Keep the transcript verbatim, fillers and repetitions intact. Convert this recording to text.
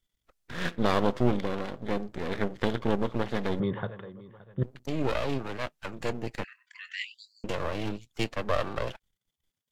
ده على طول ده، لا بجد يعني كان بيتهيألي كنا بناكل واحنا نايمين حتى. ايوه ايوه، لا بجد كان جمعين تيتا بقى الله يرحمها.